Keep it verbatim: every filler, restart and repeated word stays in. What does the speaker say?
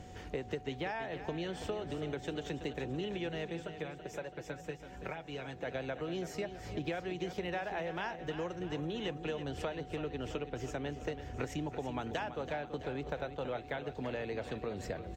Eh, desde ya el comienzo de una inversión de ochenta y tres mil millones de pesos que va a empezar a expresarse rápidamente acá en la provincia y que va a permitir generar además del orden de mil empleos mensuales, que es lo que nosotros precisamente recibimos como mandato acá desde el punto de vista tanto de los alcaldes como de la delegación provincial.